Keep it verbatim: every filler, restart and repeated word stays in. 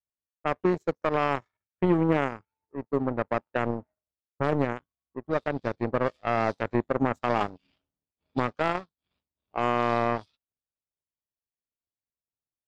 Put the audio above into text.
tapi setelah view-nya itu mendapatkan banyak, itu akan jadi per, uh, jadi permasalahan. Maka uh,